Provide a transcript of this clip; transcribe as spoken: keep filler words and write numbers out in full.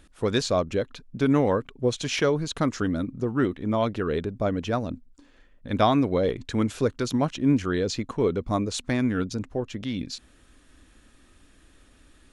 For this object, De Noort was to show his countrymen the route inaugurated by Magellan, and on the way to inflict as much injury as he could upon the Spaniards and Portuguese.